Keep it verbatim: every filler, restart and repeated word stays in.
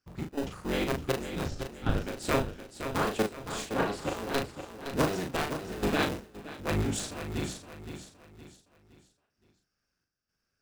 people create a business out of it. So, so not just share the stuff. What is it that when you, when you